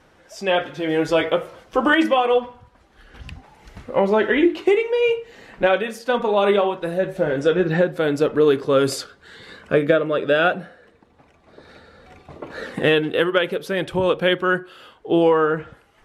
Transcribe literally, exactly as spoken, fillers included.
snapped it to me and was like, a Febreze bottle. I was like, are you kidding me? Now I did stump a lot of y'all with the headphones. I did the headphones up really close. I got them like that. And everybody kept saying toilet paper or